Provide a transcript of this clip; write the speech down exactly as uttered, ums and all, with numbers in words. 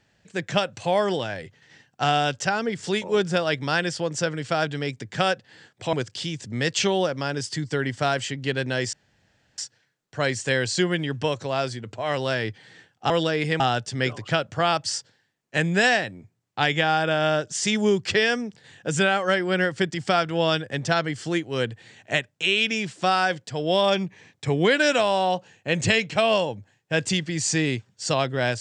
The cut parlay. Uh, Tommy Fleetwood's at like minus one seventy-five to make the cut. Par with Keith Mitchell at minus two thirty-five should get a nice price there, assuming your book allows you to parlay. Parlay him uh, to make the cut props. And then I got uh, Siwoo Kim as an outright winner at fifty-five to one, and Tommy Fleetwood at eighty-five to one to win it all and take home that T P C Sawgrass